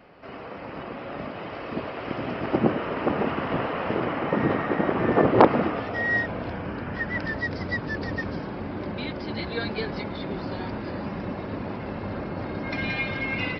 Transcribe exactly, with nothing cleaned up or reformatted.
Bir trilyon gelecekmiş Gülseren.